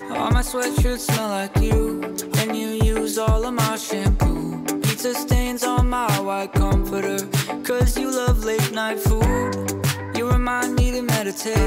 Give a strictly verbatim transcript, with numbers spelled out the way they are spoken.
All my sweatshirts smell like you, and you use all of my shampoo. Pizza stains on my white comforter, cause you love late night food. You remind me to meditate